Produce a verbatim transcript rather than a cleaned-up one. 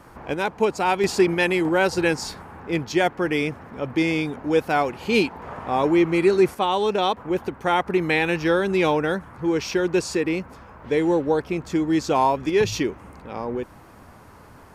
And that puts obviously many residents in jeopardy of being without heat. Uh, we immediately followed up with the property manager and the owner, who assured the city they were working to resolve the issue. Uh, with